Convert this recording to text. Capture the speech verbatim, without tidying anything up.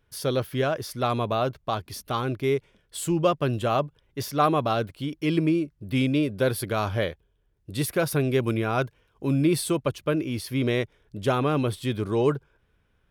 سلفیہ اسلام آباد پاکستان کے صوبہ پنجاب اسلام آباد کی علمی دینی درس گاہ ہے جس کا سنگ بنیاد انیس سو پچپن عیسوی میں جامع مسجد روڈ